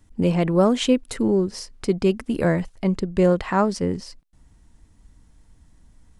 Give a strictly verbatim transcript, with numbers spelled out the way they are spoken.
They had well-shaped tools to dig the earth and to build houses.